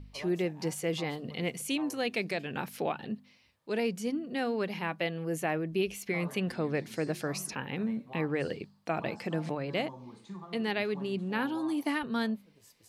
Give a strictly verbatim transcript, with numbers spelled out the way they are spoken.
intuitive decision, and it seemed like a good enough one. What I didn't know would happen was I would be experiencing COVID for the first time. I really thought I could avoid it, and that I would need not only that month,